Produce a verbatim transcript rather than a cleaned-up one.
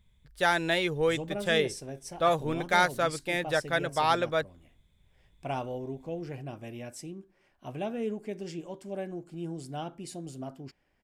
बच्चा नहि होइत छै तऽ हुनका सभकेँ जखन बाल बच्चा pravou rukou žehná veriacim a v ľavej ruke drží otvorenú knihu s nápisom z Matúša.